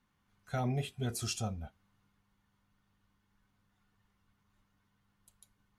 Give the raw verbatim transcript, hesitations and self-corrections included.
kam nicht mehr zustande.